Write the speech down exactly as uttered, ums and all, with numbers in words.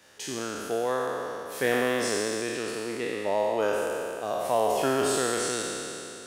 two hundred four families and individuals that we get involved with uh, follow through services.